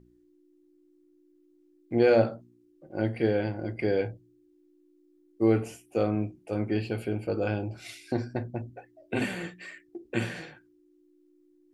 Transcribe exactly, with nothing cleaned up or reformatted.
Ja, okay, okay. Gut, dann, dann gehe ich auf jeden Fall dahin.